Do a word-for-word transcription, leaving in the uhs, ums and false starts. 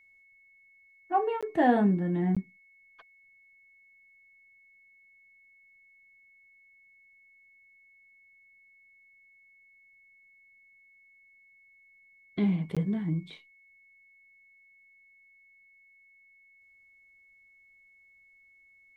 aumentando, né? É verdade.